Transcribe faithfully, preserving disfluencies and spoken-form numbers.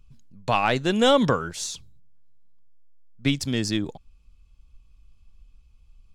by the numbers, beats Mizzou